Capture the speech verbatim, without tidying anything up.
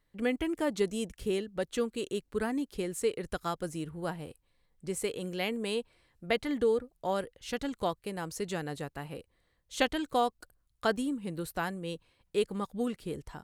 Badminton کا جدید کھیل بچوں کے ایک پرانے کھیل سے ارتقاء پذیر ہوا ہے جسے انگلینڈ میں بیٹل ڈور اور شٹل کاک کے نام سے جانا جاتا ہے شٹل کاک قدیم ہندوستان میں ایک مقبول کھیل تھا۔